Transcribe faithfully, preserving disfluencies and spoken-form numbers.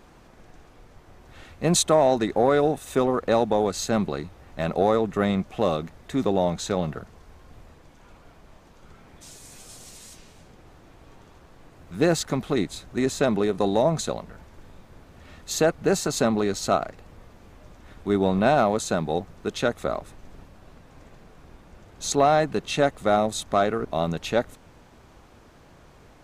Install the oil filler elbow assembly and oil drain plug to the long cylinder. This completes the assembly of the long cylinder. Set this assembly aside. We will now assemble the check valve. Slide the check valve spider on the check